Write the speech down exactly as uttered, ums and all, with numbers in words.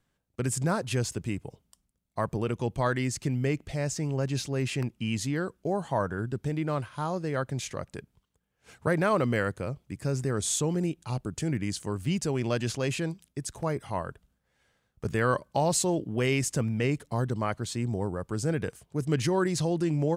But it's not just the people. Our political parties can make passing legislation easier or harder depending on how they are constructed. Right now in America, because there are so many opportunities for vetoing legislation, it's quite hard. But there are also ways to make our democracy more representative, with majorities holding more